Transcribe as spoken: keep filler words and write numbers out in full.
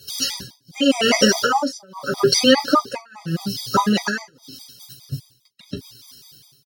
There is also a botanical garden on the island.